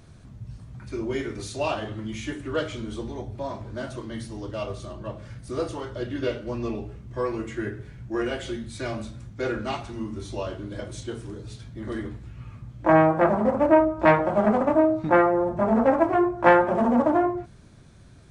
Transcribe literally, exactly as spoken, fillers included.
to the weight of the slide, and when you shift direction, there's a little bump, and that's what makes the legato sound rough. So that's why I do that one little parlor trick where it actually sounds better not to move the slide than to have a stiff wrist. You know, you go.